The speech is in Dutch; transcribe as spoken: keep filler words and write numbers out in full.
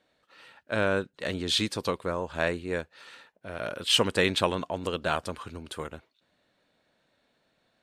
Uh, en je ziet dat ook wel. Hij, uh, uh, zometeen zal een andere datum genoemd worden.